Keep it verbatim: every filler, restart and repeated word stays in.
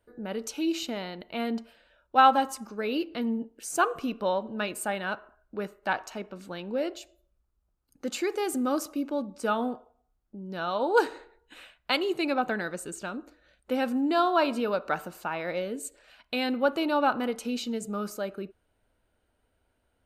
meditation. And while that's great, and some people might sign up with that type of language, the truth is most people don't know anything about their nervous system. They have no idea what breath of fire is. And what they know about meditation is most likely